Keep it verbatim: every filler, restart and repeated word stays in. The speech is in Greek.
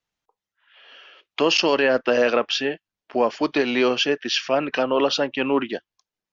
Τόσο ωραία τα έγραψε, που αφού τελείωσε τις φάνηκαν όλα σαν καινούρια.